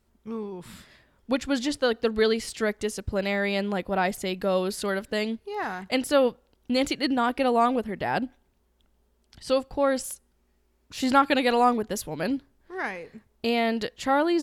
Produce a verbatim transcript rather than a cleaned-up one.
Oof. Which was just the, like the really strict disciplinarian, like what I say goes sort of thing. Yeah. And so Nancy did not get along with her dad. So of course, she's not going to get along with this woman. Right. And Charlie's